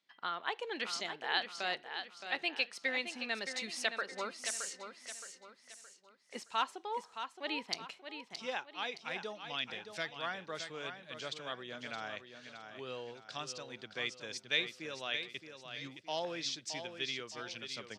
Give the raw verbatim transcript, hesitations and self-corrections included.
Um, I can understand, um, I can that, understand but that, but I think experiencing, I think them experiencing as two separate works, separate works is possible. Is possible? What do you think? What do you think? Yeah, I, I don't mind it. In fact, Ryan Brushwood and Justin Robert Young and I will constantly debate this. They feel like it, you always should see the video version of something